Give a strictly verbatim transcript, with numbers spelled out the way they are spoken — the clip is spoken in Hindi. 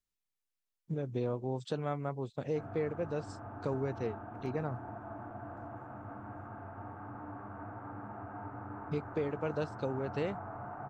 मैं बेवकूफ, चल मैं मैं पूछता हूँ। एक पेड़ पे दस कौवे थे, ठीक है ना। एक पेड़ पर दस कौवे थे,